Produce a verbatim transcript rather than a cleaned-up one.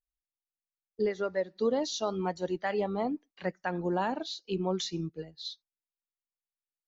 Les obertures són majoritàriament rectangulars i molt simples.